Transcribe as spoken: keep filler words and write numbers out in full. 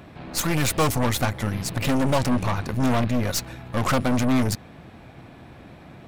Swedish Bofors factories became the melting pot of new ideas, or Krupp engineers